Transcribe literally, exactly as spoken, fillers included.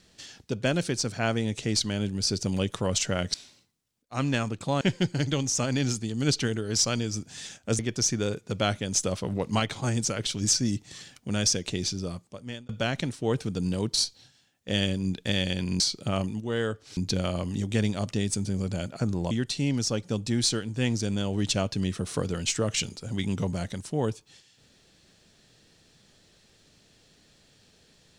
The benefits of having a case management system like Crosstracks, I'm now the client. I don't sign in as the administrator. I sign in as, as I get to see the, the back end stuff of what my clients actually see when I set cases up. But man, the back and forth with the notes and and um, where and, um, you know, getting updates and things like that. I love your team is like they'll do certain things and they'll reach out to me for further instructions, and we can go back and forth.